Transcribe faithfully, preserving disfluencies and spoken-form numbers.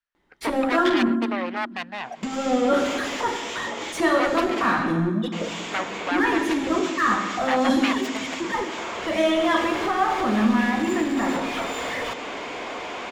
เธอต้อง มันช้ำไปเลยรอบนั้นน่ะเออเธอต้องถามอย่างนี้เรามีแล้วไม่จริงต้องถามเออตัวเองอะไปเพิ่มผลไม้ที่มันแบบ